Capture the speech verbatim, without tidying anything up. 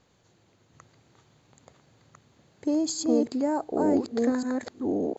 песни для утра